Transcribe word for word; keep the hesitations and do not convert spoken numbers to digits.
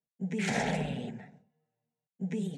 The flame. The